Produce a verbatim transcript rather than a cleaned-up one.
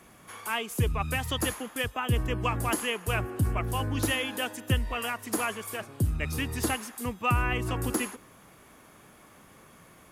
Aïe, c'est pas faire sauter pour préparer tes bras croisés. Bref, pas faut bouger identité, pas le ratissage de stress. L'excité chaque zik nous baille, sans côté.